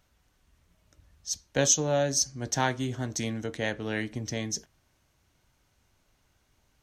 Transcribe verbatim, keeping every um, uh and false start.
Specialized Matagi hunting vocabulary contains